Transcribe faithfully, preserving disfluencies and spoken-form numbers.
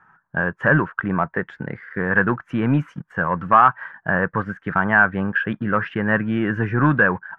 celów klimatycznych, redukcji emisji C O dwa, pozyskiwania większej ilości energii ze źródeł